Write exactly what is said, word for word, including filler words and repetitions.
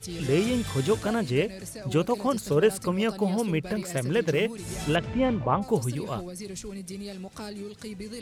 ᱞᱟᱹᱭᱤᱧ ᱠᱷᱚᱡᱚᱜ ᱠᱟᱱᱟ ᱡᱮ ᱡᱚᱛᱚ ᱠᱷᱚᱱ ᱥᱚᱨᱮᱥ ᱠᱟᱹᱢᱤᱭᱟᱹ ᱠᱚᱦᱚᱸ ᱢᱤᱫᱴᱟᱝ ᱥᱮᱢᱞᱮᱫ ᱨᱮ ᱞᱟᱹᱠᱛᱤᱭᱟᱱ ᱵᱟᱝ ᱠᱚ ᱦᱩᱭᱩᱜᱼᱟ ᱾